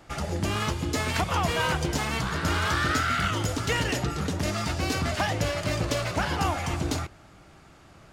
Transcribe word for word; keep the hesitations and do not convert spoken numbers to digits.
Come on now. Get it. Hey, right on.